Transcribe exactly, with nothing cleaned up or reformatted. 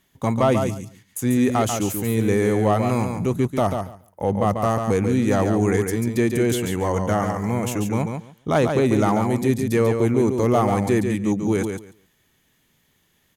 kan báyìí tí aṣòfin ilé wa náà dókítà Ọbàtà pẹ̀lú ìyàwó rẹ̀ ti ń jẹ́jọ́ ẹ̀sùn ìwà ọ̀daràn náà, ṣùgbọ́n láìpẹ́ yìí làwọn méjèèjì jẹ́wọ́ pé lóòótọ́ làwọn jẹ̀bi gbogbo ẹ̀.